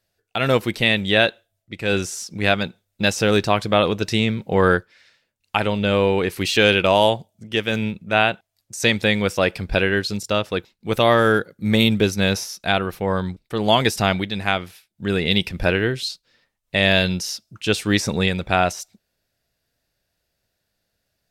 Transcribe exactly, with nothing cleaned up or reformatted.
I don't know if we can yet because we haven't necessarily talked about it with the team, or I don't know if we should at all, given that. Same thing with like competitors and stuff. Like with our main business, Ad Reform, for the longest time, we didn't have really any competitors. And just recently in the past